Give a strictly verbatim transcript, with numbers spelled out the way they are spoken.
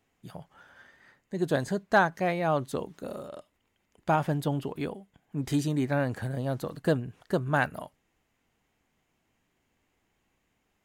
哦，那个转车大概要走个八分钟左右，你提行李当然可能要走得更更慢哦。